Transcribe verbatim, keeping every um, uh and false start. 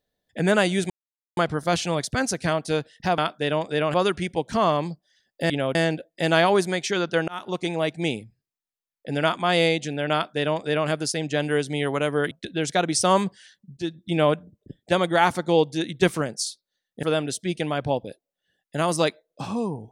And then I use my professional expense account to have, they don't, they don't have other people come and, you know, and, and I always make sure that they're not looking like me and they're not my age and they're not, they don't, they don't have the same gender as me or whatever. There's got to be some, you know, demographical difference for them to speak in my pulpit. And I was like, oh,